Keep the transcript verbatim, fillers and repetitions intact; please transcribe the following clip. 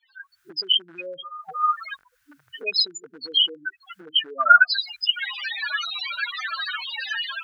position there. This is the position which you are at.